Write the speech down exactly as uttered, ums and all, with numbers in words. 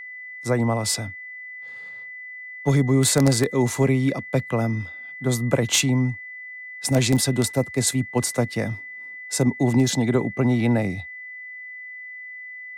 Zajímala se. Pohybuju se mezi euforií a peklem. Dost brečím. Snažím se dostat ke svý podstatě. Jsem uvnitř někdo úplně jiný.